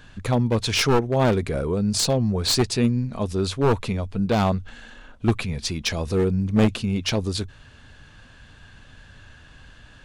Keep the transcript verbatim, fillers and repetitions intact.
come but a short while ago, and some were sitting, others walking up and down, looking at each other and making each other's